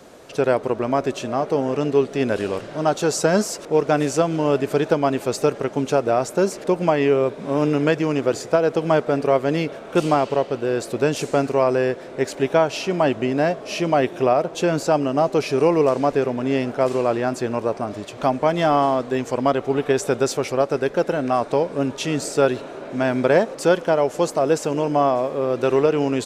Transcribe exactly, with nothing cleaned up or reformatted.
Problematicii NATO în rândul tinerilor. În acest sens, organizăm diferite manifestări precum cea de astăzi, tocmai în medii universitare, tocmai pentru a veni cât mai aproape de studenți și pentru a le explica și mai bine și mai clar ce înseamnă NATO și rolul Armatei României în cadrul Alianței Nord-Atlantice. Campania de informare publică este desfășurată de către NATO în cinci țări membre, țări care au fost alese în urma derulării unui